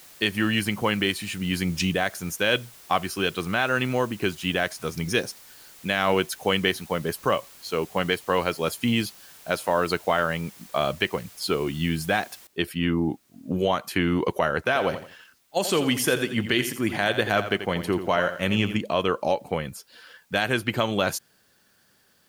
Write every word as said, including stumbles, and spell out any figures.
if you're using Coinbase, you should be using G DAX instead. Obviously, that doesn't matter anymore because G DAX doesn't exist. Now it's Coinbase and Coinbase Pro. So Coinbase Pro has less fees as far as acquiring uh, Bitcoin. So use that if you want to acquire it that, that way. way. Also, also, we said that you basically had to have Bitcoin to acquire any of the other altcoins. That has become less.